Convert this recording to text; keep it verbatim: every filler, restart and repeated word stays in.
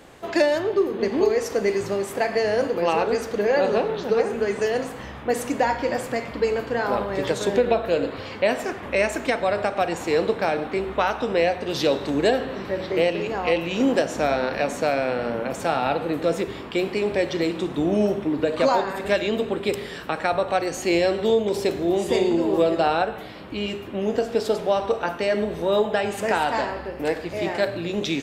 Trocando depois, uhum. quando eles vão estragando, mais claro. uma vez por ano, uhum, de dois uhum. em dois anos, mas que dá aquele aspecto bem natural. Não, fica super bacana. Essa, essa que agora está aparecendo, Carmen, tem quatro metros de altura. É, é linda essa, essa, essa árvore. Então, assim, quem tem um pé direito duplo, daqui claro. a pouco fica lindo, porque acaba aparecendo no segundo andar. E muitas pessoas botam até no vão da escada, da escada. Né, que é. fica lindíssimo.